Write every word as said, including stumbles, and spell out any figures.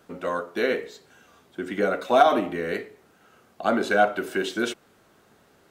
dark days. So if you got a cloudy day, I'm as apt to fish this